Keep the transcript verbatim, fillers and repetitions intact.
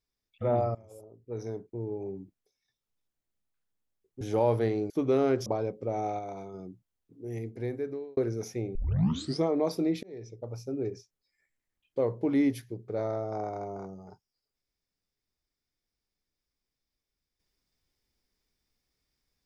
para, Hum. por exemplo, jovem estudante, trabalha para empreendedores, assim. O nosso nicho é esse, acaba sendo esse. Para político, para